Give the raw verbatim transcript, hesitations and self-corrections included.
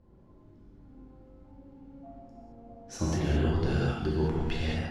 Sentez la lourdeur de vos paupières.